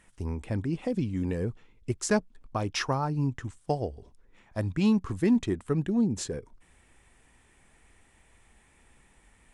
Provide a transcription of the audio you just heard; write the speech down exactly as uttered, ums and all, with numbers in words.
Nothing can be heavy, you know, except by trying to fall, and being prevented from doing so.